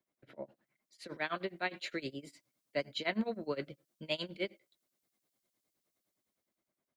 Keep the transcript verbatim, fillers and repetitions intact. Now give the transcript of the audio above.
surrounded by trees, that General Wood named it